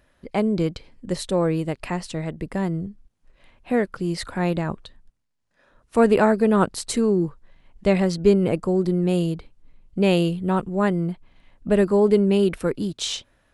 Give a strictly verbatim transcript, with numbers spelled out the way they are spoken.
ended the story that Castor had begun, Heracles cried out, "For the Argonauts too there has been a golden maid, nay, not one, but a golden maid for each.